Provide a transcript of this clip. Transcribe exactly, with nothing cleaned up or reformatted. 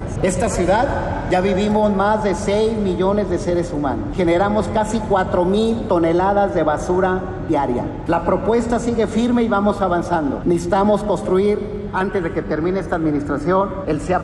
Esta ciudad ya vivimos más de seis millones de seres humanos. Generamos casi cuatro mil toneladas de basura diaria. La propuesta sigue firme y vamos avanzando. Necesitamos construir, antes de que termine esta administración, el C E A